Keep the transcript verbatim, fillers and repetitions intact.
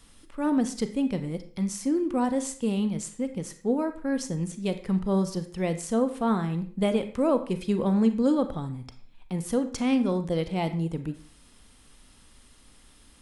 promised to think of it, and soon brought a skein as thick as four persons, yet composed of thread so fine that it broke if you only blew upon it, and so tangled that it had neither beginning